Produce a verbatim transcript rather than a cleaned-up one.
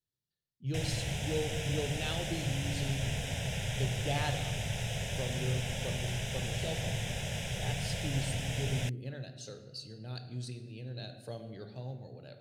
you'll, you'll, you'll now be using the data from your, from your, from your cell phone. That's who's giving you internet service. You're not using the internet from your home or whatever.